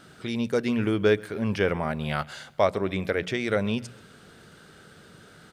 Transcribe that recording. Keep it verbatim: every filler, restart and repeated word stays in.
clinică din Lübeck, în Germania. Patru dintre cei răniți